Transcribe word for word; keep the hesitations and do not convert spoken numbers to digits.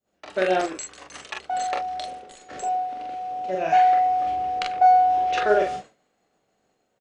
But, um, gotta try to